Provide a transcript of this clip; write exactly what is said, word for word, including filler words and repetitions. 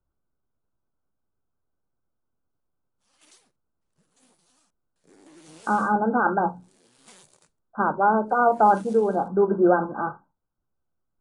อ่าอ่านั้นถามแบบถามว่าเก้าตอนที่ดูเนี่ยดูไปกี่วันอ่ะ